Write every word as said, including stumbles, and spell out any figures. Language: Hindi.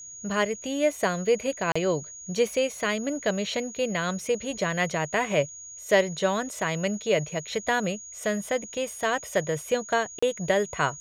भारतीय सांविधिक आयोग, जिसे साइमन कमीशन के नाम से भी जाना जाता है, सर जॉन साइमन की अध्यक्षता में संसद के सात सदस्यों का एक दल था।